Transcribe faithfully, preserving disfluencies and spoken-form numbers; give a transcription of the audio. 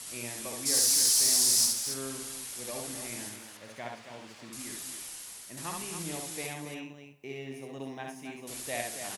And but we are a church family who serve with open hands as God has called us to here. And how many of you know family is a little messy, a little sad?